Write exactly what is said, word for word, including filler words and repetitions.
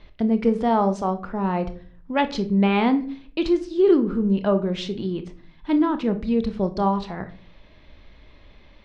And the gazelles all cried, "Wretched man, it is you whom the ogre should eat, and not your beautiful daughter."